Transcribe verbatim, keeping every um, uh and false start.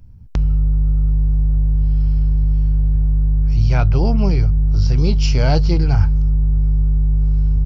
Я думаю, замечательно.